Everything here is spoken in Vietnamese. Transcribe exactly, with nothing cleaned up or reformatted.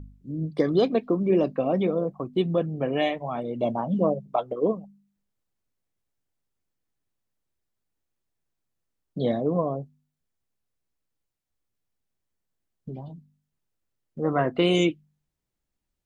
Ừm, cảm giác nó cũng như là cỡ như ở Hồ Chí Minh mà ra ngoài Đà Nẵng thôi, bằng nửa. Dạ đúng rồi. Đó. Nhưng mà cái